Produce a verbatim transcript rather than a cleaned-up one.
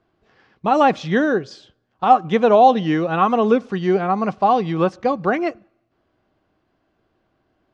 My life's yours. I'll give it all to you, and I'm going to live for you, and I'm going to follow you. Let's go. Bring it.